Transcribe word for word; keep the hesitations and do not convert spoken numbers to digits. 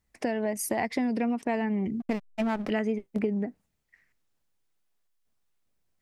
اكتر، بس اكشن ودراما فعلا كريم عبد العزيز جدا.